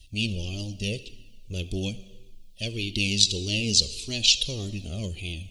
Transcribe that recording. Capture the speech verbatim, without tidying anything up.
Meanwhile, Dick, my boy, every day's delay is a fresh card in our hand.